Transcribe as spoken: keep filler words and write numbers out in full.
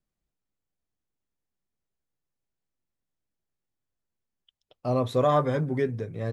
انا بصراحة بحبه جدا يعني.